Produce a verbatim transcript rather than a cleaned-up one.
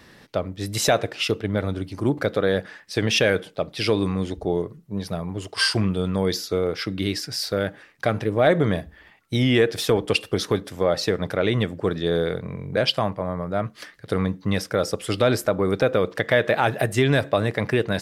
там с десяток еще примерно других групп, которые совмещают там тяжелую музыку, не знаю, музыку шумную, нойз, шугейс с кантри-вайбами. И это все вот то, что происходит в Северной Каролине, в городе Дэштаун, по-моему, да, который мы несколько раз обсуждали с тобой. Вот это вот какая-то отдельная, вполне конкретная